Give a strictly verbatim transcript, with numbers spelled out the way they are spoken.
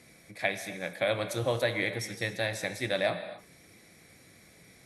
开心的，可能我们之后再约一个时间再详细的聊。